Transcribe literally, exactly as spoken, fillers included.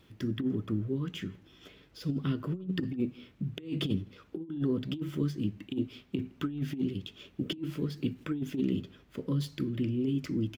to do or to watch you. Some are going to be begging, oh Lord, give us a, a, a privilege, give us a privilege for us to relate with